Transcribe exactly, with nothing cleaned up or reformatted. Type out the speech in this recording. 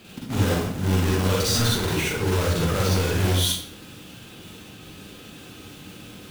you know, maybe a less successful writer as a, who's